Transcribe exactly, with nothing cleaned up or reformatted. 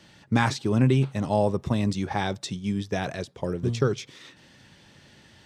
masculinity and all the plans you have to use that as part of the mm-hmm. church.